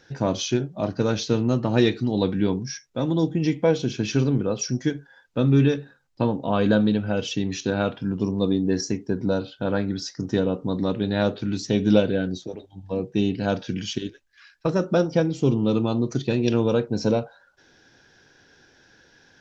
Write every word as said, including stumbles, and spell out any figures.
karşı arkadaşlarına daha yakın olabiliyormuş. Ben bunu okuyunca ilk başta şaşırdım biraz. Çünkü ben böyle tamam ailem benim her şeyim işte her türlü durumda beni desteklediler. Herhangi bir sıkıntı yaratmadılar. Beni her türlü sevdiler yani sorunumla değil her türlü şeyle. Fakat ben kendi sorunlarımı anlatırken genel olarak mesela